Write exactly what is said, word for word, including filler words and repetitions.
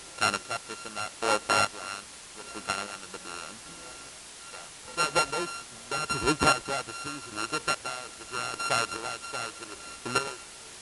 kind of kept us in that four o'clock line, which we kind of wanted to be in. So, so that they, that's what we talked about the season. We get that ball, the outside, the right side, to the middle.